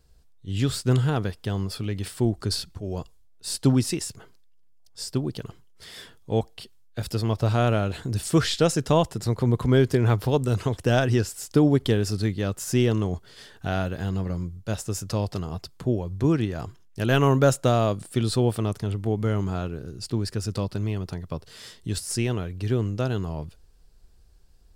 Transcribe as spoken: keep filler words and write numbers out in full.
Just den här veckan så ligger fokus på stoicism, stoikerna. Och eftersom att det här är det första citatet som kommer komma ut i den här podden och det är just stoiker, så tycker jag att Zeno är en av de bästa citaten att påbörja. Eller en av de bästa filosoferna att kanske påbörja de här stoiska citaten med, med tanke på att just Zeno är grundaren av